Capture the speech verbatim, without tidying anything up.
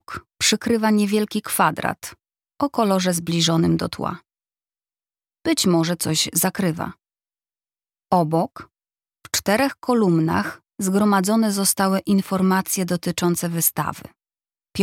obok przykrywa niewielki kwadrat o kolorze zbliżonym do tła. Być może coś zakrywa. Obok, w czterech kolumnach, zgromadzone zostały informacje dotyczące wystawy.